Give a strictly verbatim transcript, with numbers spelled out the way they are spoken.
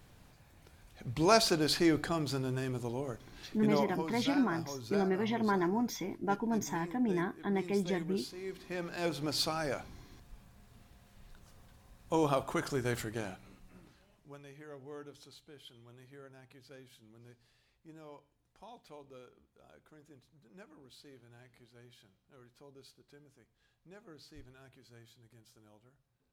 Blessed is he who comes in the name of the Lord. Només érem tres germans i la meva germana Montse va començar a caminar en aquell jardí. Oh, how quickly they forget. When they hear a word of suspicion, when they hear an accusation, when they, you know, Paul told the uh, Corinthians, never receive an accusation. Or he told this to Timothy, never receive an accusation against an elder.